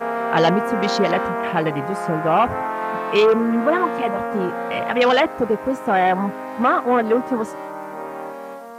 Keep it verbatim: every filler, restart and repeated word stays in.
alla Mitsubishi Electric Halle di Düsseldorf. E volevamo chiederti, eh, abbiamo letto che questo è un, ma uno degli ultimi